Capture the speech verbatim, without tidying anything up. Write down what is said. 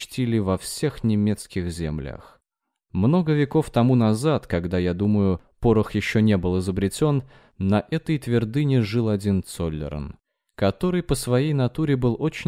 чтили во всех немецких землях. Много веков тому назад, когда, я думаю, порох еще не был изобретен, на этой твердыне жил один Цоллерн, который по своей натуре был очень